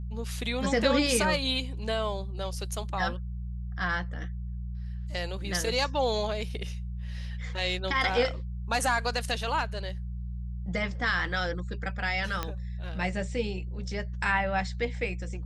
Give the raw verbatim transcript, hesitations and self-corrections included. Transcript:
No frio Você não é tem do onde Rio? sair. Não, não, sou de São Não? Paulo. Ah, tá. É, no Rio Não, seria eu- bom, aí, aí não Cara, tá. eu Mas a água deve estar gelada, né? deve estar. Não, eu não fui pra praia, não. Ah. Mas assim, o dia. Ah, eu acho perfeito, assim.